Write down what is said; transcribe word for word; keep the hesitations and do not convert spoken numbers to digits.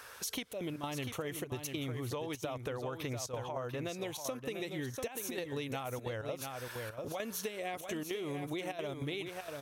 Just keep them in mind and pray for the team who's always out there working so hard. And then there's something that you're definitely not aware of. Wednesday afternoon, we had a major